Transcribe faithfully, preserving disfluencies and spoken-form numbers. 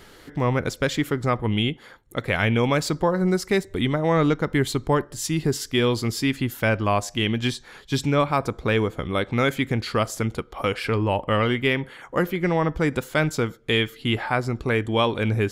moment, especially for example me. Okay, I know my support in this case, but you might want to look up your support to see his skills and see if he fed last game, and just just know how to play with him. Like, know if you can trust him to push a lot early game, or if you're going to want to play defensive if he hasn't played well in his